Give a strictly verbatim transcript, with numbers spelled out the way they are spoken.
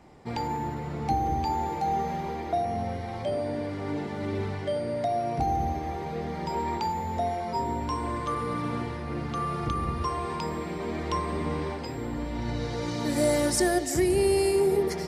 There's a dream